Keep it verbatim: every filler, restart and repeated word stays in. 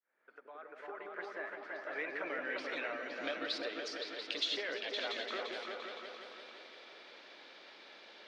At the bottom, forty percent of income earners in our member states can share in economic growth.